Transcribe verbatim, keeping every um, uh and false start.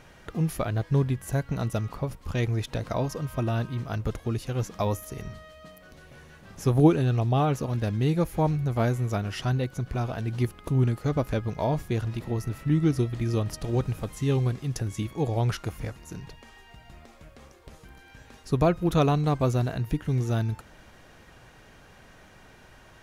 unverändert, nur die Zacken an seinem Kopf prägen sich stärker aus und verleihen ihm ein bedrohlicheres Aussehen. Sowohl in der Normal- als auch in der Megaform weisen seine Shiny-Exemplare eine giftgrüne Körperfärbung auf, während die großen Flügel sowie die sonst roten Verzierungen intensiv orange gefärbt sind. Sobald Brutalander bei seiner Entwicklung seinen